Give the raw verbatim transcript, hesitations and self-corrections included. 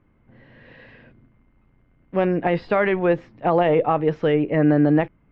When I started with L A, obviously, and then the next